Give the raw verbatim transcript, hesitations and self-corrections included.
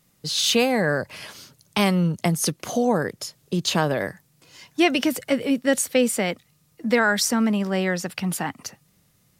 share and and support each other. Yeah, because uh, let's face it, there are so many layers of consent.